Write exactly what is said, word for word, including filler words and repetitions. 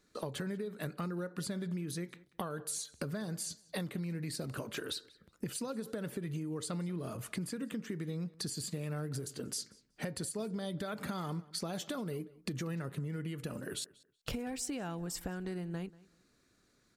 alternative and underrepresented music, arts, events, and community subcultures. If Slug has benefited you or someone you love, consider contributing to sustain our existence. Head to slugmag.com slash donate to join our community of donors. K R C L was founded in nineteen...